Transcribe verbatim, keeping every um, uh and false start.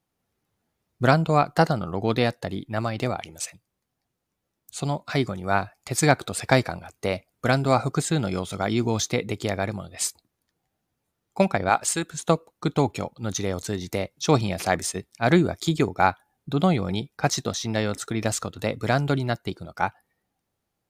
ブランドはただのロゴであったり名前ではありません。その背後には哲学と世界観があって、ブランドは複数の要素が融合して出来上がるものです。今回はスープストック東京の事例を通じて、商品やサービス、あるいは企業がどのように価値と信頼を作り出すことでブランドになっていくのか、